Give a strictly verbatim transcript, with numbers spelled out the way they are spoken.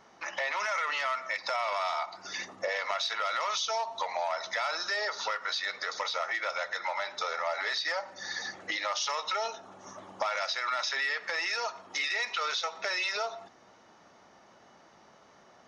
En una reunión estaba eh, Marcelo Alonso como alcalde, fue presidente de Fuerzas Vivas de aquel momento de Nueva Helvecia, y nosotros para hacer una serie de pedidos, y dentro de esos pedidos